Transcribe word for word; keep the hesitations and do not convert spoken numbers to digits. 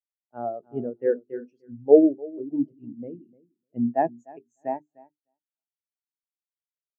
Uh, you know, they're they're just molds waiting to be made, and that's exactly